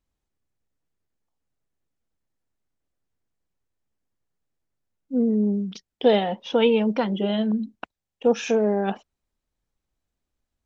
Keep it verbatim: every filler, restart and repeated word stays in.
嗯，对，所以我感觉就是